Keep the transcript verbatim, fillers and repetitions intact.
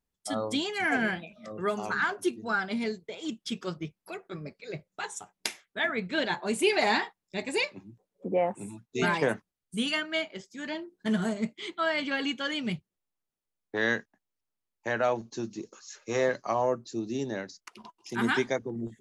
To oh. dinner. Oh, Romantic oh. one. Es el date, chicos. Discúlpenme, ¿qué les pasa? Very good. Hoy sí, ¿verdad? ¿Verdad que sí? Yes. Right. Díganme, student. No, no, Joelito, dime. Here, here out to, here out to dinners. Significa como